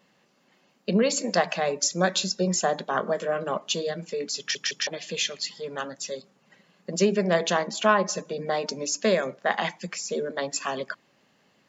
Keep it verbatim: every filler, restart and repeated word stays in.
In recent decades, much has been said about whether or not G M foods are beneficial to humanity, and even though giant strides have been made in this field, their efficacy remains highly.